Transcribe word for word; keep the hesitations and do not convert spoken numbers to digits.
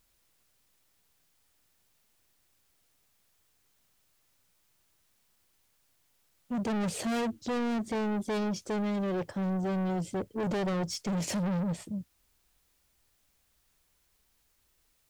でも最近は全然してないので完全に腕腕が落ちてると思いますね。